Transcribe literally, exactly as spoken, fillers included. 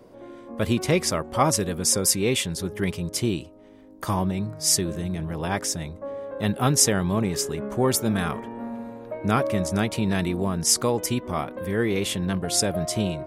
But he takes our positive associations with drinking tea, calming, soothing, and relaxing, and unceremoniously pours them out. Notkin's nineteen ninety-one Skull Teapot, Variation Number seventeen,